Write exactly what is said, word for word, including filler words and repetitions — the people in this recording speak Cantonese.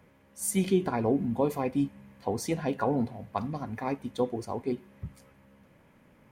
司機大佬唔該快啲，頭先喺九龍塘品蘭街跌左部手機